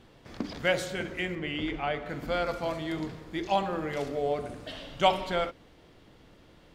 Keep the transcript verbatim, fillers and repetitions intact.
Vested in me, I confer upon you the honorary award, Doctor